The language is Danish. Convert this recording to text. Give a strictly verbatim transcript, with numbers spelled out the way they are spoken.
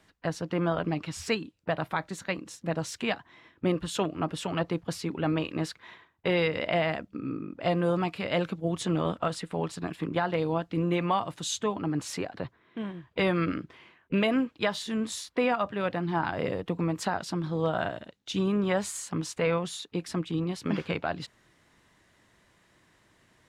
Altså det med, at man kan se, hvad der faktisk rent, hvad der sker med en person, når personen er depressiv eller manisk, øh, er, er noget, man kan, alle kan bruge til noget, også i forhold til den film, jeg laver. Det er nemmere at forstå, når man ser det. Mm. Øhm, men jeg synes, det jeg oplever i den her øh, dokumentar, som hedder Genius, som staves ikke som genius, men det kan I bare lige